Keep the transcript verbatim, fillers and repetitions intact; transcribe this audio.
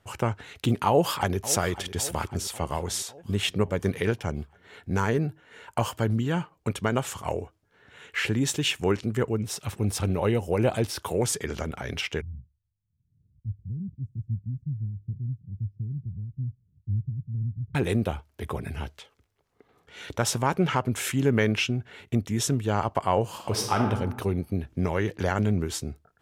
Da ging auch eine Zeit des Wartens voraus, nicht nur bei den Eltern, nein, auch bei mir und meiner Frau. Schließlich wollten wir uns auf unsere neue Rolle als Großeltern einstellen. Kalender begonnen hat. Das Warten haben viele Menschen in diesem Jahr aber auch aus anderen Gründen neu lernen müssen.